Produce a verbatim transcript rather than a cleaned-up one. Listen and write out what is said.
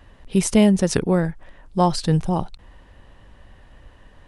He stands, as it were, lost in thought.